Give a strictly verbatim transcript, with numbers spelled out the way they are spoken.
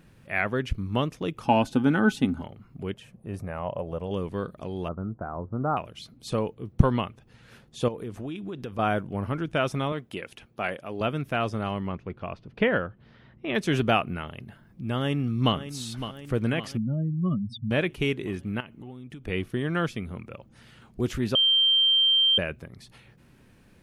average monthly cost of a nursing home, which is now a little over eleven thousand dollars so per month. So if we would divide one hundred thousand dollars gift by eleven thousand dollars monthly cost of care, the answer is about nine. Nine months. Nine, for the next nine, nine months, Medicaid is not going to pay for your nursing home bill, which results in bad things.